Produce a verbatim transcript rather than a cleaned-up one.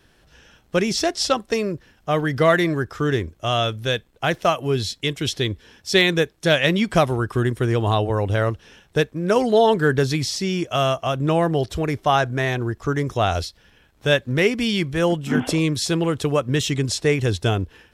But he said something uh, regarding recruiting uh, that I thought was interesting, saying that, uh, and you cover recruiting for the Omaha World Herald, that no longer does he see a, a normal twenty-five man recruiting class, that maybe you build your team similar to what Michigan State has done.